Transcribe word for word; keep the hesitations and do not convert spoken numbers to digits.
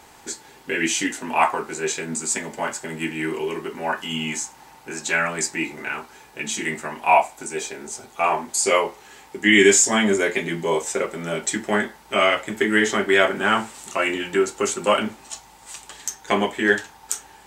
maybe shoot from awkward positions. The single point is going to give you a little bit more ease, this is generally speaking now, in shooting from off positions. Um, so the beauty of this sling is that it can do both. Set up in the two-point uh, configuration like we have it now. All you need to do is push the button, come up here,